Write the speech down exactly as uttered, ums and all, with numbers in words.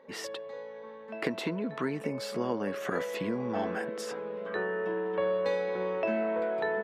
Continue breathing slowly for a few moments.